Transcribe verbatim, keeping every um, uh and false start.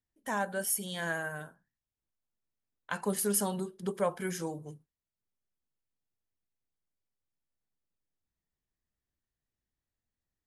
Limitado, assim, a, a construção do, do próprio jogo.